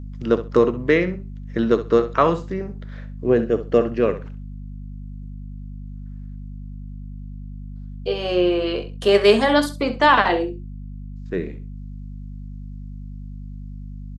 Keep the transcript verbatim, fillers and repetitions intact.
¿El doctor Ben, el doctor Austin o el doctor York? Eh, que deja el hospital. Sí.